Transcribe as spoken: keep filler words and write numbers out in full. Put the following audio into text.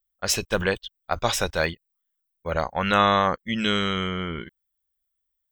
à cette tablette, à part sa taille. Voilà, on a une